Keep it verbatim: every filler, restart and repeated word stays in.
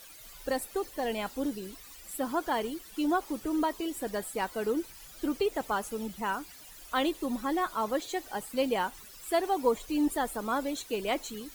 प्रस्तुत करण्यापूर्वी सहकारी किंवा कुटुंबातील सदस्याकडून त्रुटी तपासून घ्या आणि तुम्हाला आवश्यक असलेल्या सर्व गोष्टींचा समावेश केल्याची